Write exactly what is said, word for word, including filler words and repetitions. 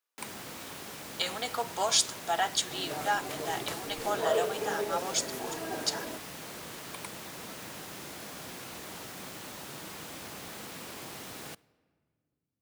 Ehuneko bost baratxuri ura eta ehuneko laurogeita hamabost ur hutsa.